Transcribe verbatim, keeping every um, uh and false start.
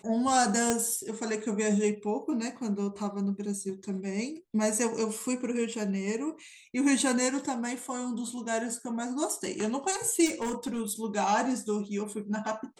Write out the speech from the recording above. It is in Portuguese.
Uma das, eu falei que eu viajei pouco, né, quando eu estava no Brasil também, mas eu, eu fui para o Rio de Janeiro, e o Rio de Janeiro também foi um dos lugares que eu mais gostei. Eu não conheci outros lugares do Rio, eu fui na capital.